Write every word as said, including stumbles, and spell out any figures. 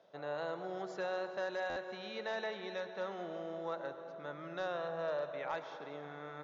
وَأَتْمَمْنَا مُوسَى ثَلَاثِينَ لَيْلَةً وَأَتْمَمْنَاهَا بِعَشْرٍ